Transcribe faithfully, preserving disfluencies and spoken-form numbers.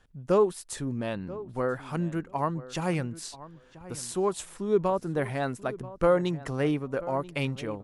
Those two men were hundred-armed giants. The swords flew about in their hands like the burning glaive of the archangel.